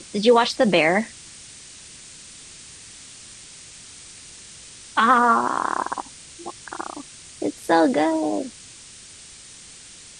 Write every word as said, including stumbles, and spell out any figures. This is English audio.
Did you watch The Bear? Ah, wow. It's so good.